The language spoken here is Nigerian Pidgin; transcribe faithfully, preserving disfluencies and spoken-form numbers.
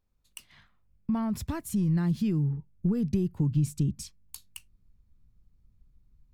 Mount Patti na hill wey dey Kogi State.